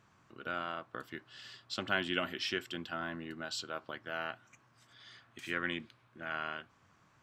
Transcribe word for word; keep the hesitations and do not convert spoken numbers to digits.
move it up, or if you sometimes you don't hit shift in time, you mess it up like that. If you ever need uh,